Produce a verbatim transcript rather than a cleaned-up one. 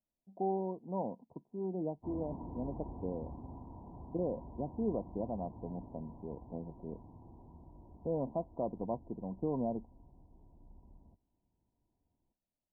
高校の途中で野球をやめたくて、で、野球部って嫌だなって思ったんですよ、大学。で、サッカーとかバスケとかも興味ある